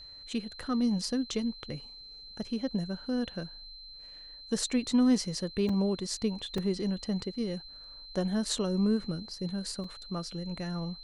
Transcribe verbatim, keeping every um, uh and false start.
She had come in so gently that he had never heard her. The street noises had been more distinct to his inattentive ear than her slow movements in her soft muslin gown.